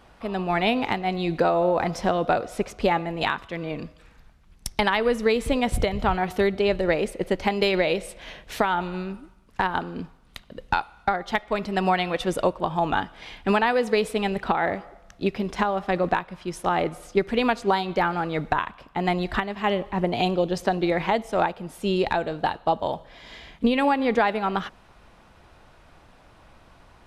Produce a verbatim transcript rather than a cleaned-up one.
in the morning, and then you go until about six p m in the afternoon. And I was racing a stint on our third day of the race. It's a ten-day race from um, our checkpoint in the morning, which was Oklahoma. And when I was racing in the car, you can tell if I go back a few slides, you're pretty much lying down on your back. And then you kind of had a, have an angle just under your head so I can see out of that bubble. And you know when you're driving on the